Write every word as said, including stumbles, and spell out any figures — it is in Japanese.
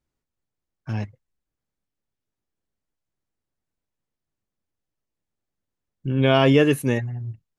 はい。うわー、嫌ですね。